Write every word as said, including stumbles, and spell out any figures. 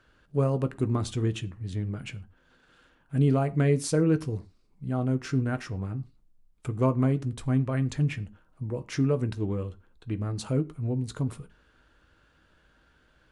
Well, but good Master Richard, resumed Matcham, and ye like maids so little, ye are no true natural man, for God made them twain by intention, and brought true love into the world, to be man's hope and woman's comfort.